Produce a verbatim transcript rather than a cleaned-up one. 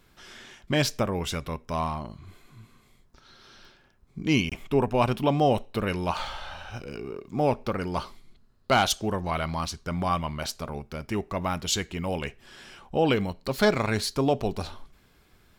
mestaruus ja tota... Niin, turboahditulla moottorilla, moottorilla pääsi kurvailemaan sitten maailmanmestaruuteen. Tiukka vääntö sekin oli, oli mutta Ferrari sitten lopulta